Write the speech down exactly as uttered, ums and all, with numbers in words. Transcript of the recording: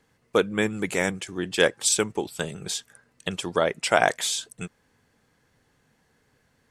But men began to reject simple things, and to write tracts.